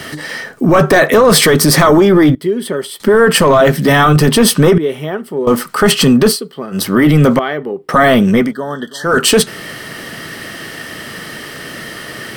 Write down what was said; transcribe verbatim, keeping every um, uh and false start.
What that illustrates is how we reduce our spiritual life down to just maybe a handful of Christian disciplines, reading the Bible, praying, maybe going to church, just